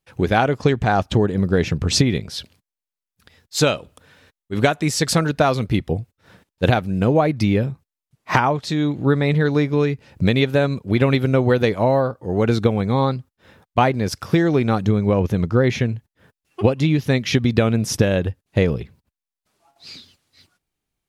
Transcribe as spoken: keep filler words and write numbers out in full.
without a clear path toward immigration proceedings. So, we've got these six hundred thousand people that have no idea how to remain here legally. Many of them, we don't even know where they are or what is going on. Biden is clearly not doing well with immigration. What do you think should be done instead, Haley?